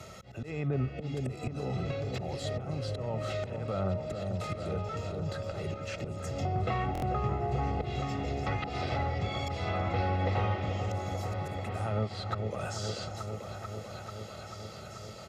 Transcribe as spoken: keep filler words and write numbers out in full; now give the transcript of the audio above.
Nehmen Ihnen Erinnerungen aus Palsdorf, Stäber, Berntige und Eidelstedt. Glas Chorus.